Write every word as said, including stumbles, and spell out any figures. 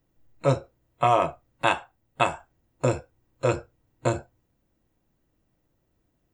呃呃呃呃呃呃呃